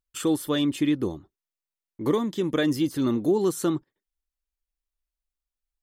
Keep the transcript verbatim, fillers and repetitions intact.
шел своим чередом. Громким пронзительным голосом